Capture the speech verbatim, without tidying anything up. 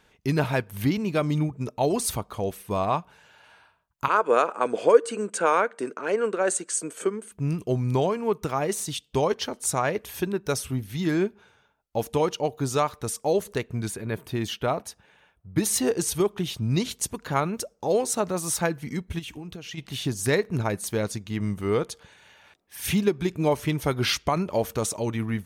innerhalb weniger Minuten ausverkauft war. Aber am heutigen Tag, den einunddreißigsten fünften um neun Uhr dreißig deutscher Zeit, findet das Reveal, auf Deutsch auch gesagt, das Aufdecken des N F Ts statt. Bisher ist wirklich nichts bekannt, außer dass es halt wie üblich unterschiedliche Seltenheitswerte geben wird. Viele blicken auf jeden Fall gespannt auf das Audi-Reveal